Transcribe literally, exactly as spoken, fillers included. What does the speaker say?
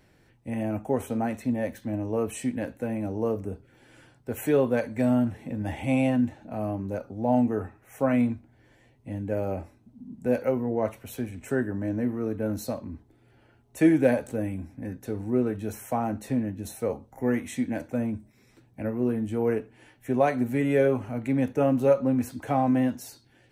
And of course the nineteen X, man, I love shooting that thing. I love the, the feel of that gun in the hand, um, that longer frame, and uh, that Overwatch Precision trigger, man, they've really done something to that thing and to really just fine tune it. Just felt great shooting that thing, and I really enjoyed it. If you like the video, uh, give me a thumbs up, leave me some comments.